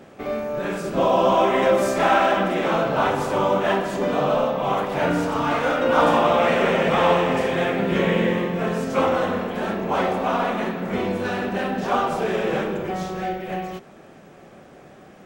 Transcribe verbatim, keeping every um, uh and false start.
There's the glory of Scandia, limestone and Tula, Marquette's iron mountain and gay. There's Drummond and White Pine and Queensland and Johnson, Witch Lake and